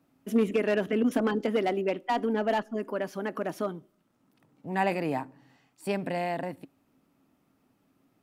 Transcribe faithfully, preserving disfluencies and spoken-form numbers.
Mis guerreros de luz, amantes de la libertad, un abrazo de corazón a corazón. Una alegría siempre recibir.